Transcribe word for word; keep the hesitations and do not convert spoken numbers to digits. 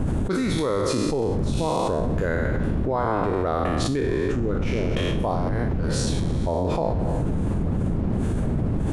With these words, he pulled the spark plug and wound it around his mid to ensure the fire had rest on the hob.